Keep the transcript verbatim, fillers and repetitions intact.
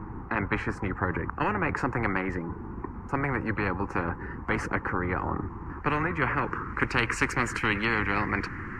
ambitious new project. I want to make something amazing, something that you'd be able to base a career on. But I'll need your help. Could take six months to a year of development.